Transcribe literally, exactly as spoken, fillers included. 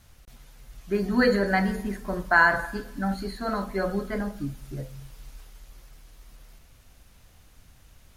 Dei due giornalisti scomparsi non si sono più avute notizie.